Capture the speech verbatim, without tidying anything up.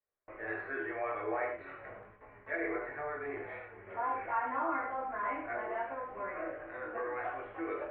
And it says you want a light. Hey, what the hell are these? I, I know, aren't those nice? And I got those for you. And what am I supposed to do with them?